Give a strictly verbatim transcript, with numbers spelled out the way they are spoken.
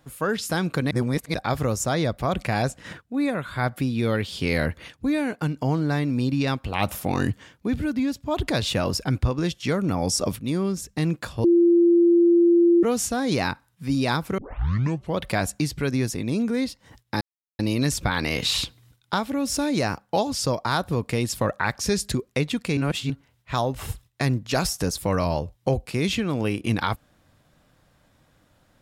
First time connecting with the Afrosaya podcast, we are happy you're here. We are an online media platform. We produce podcast shows and publish journals of news and culture. Afrosaya, the Afro podcast, is produced in English and in Spanish. Afrosaya also advocates for access to education, health, and justice for all. Occasionally in Af-